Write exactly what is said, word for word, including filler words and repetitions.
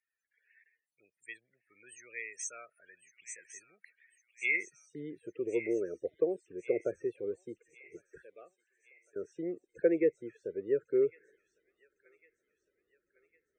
Donc Facebook peut mesurer ça à l'aide du pixel Facebook. Et si ce taux de rebond est important, si le temps passé sur le site est très bas, c'est un signe très négatif. Ça veut dire que